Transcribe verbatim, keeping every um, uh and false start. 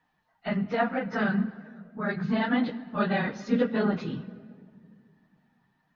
and Deborah Dunn were examined for their suitability.